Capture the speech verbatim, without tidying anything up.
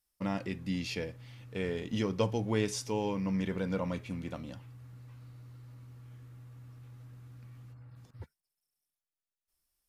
e dice eh, io dopo questo non mi riprenderò mai più in vita mia.